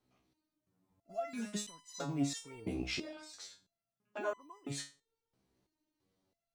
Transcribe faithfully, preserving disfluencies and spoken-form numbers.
Why do you have to start suddenly screaming, she asks. I'm not remotely